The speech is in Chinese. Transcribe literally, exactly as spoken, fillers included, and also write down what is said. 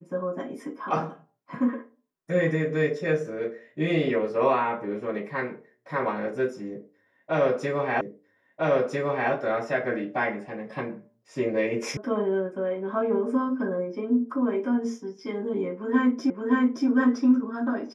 之后再一次看完。啊，对对对，确实，因为有时候啊，比如说你看看完了这集，呃，结果还要呃，结果还要等到下个礼拜你才能看新的一集。对对对，然后有的时候可能已经过了一段时间了，也不太记不太记不太清楚它到底